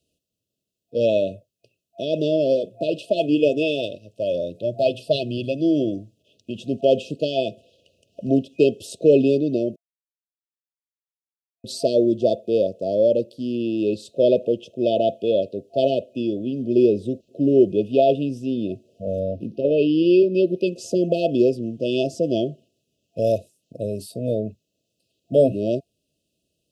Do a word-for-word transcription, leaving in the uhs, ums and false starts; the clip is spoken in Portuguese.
É. Ah, não, é pai de família, né, Rafael? Então, pai de família, não, a gente não pode ficar muito tempo escolhendo, não. Saúde aperta, a hora que a escola particular aperta, o karatê, o inglês, o clube, a viagenzinha. É. Então aí o nego tem que sambar mesmo, não tem essa não. É, é isso mesmo. Bom, né?